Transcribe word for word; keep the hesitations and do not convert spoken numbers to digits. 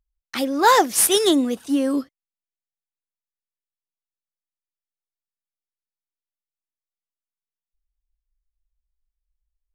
I love singing with you.